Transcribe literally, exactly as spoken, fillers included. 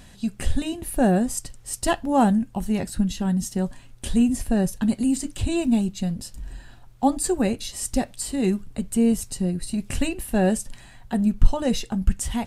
You clean first. Step one of the X one Shine and Still cleans first, and it leaves a keying agent onto which step two adheres to. So you clean first and you polish and protect